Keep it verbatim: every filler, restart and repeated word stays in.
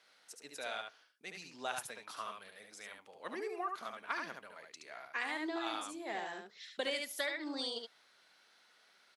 It's a maybe less than common example, or maybe more common. I have no idea. I have no um, idea. But it's certainly